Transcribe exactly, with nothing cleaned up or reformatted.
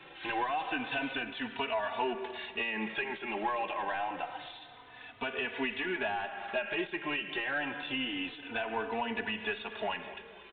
You know, we're often tempted to put our hope in things in the world around us. But if we do that, that basically guarantees that we're going to be disappointed.